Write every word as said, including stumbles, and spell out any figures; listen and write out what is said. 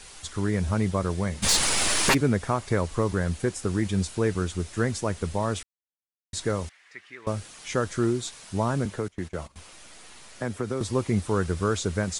Korean honey butter wings. Even the cocktail program fits the region's flavors with drinks like the bar's Pisco, tequila, chartreuse, lime and gochujang. And for those looking for a diverse event